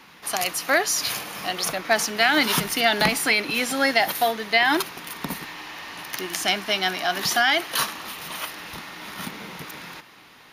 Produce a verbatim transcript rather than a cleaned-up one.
Sides first. I'm just going to press them down, and you can see how nicely and easily that folded down. Do the same thing on the other side.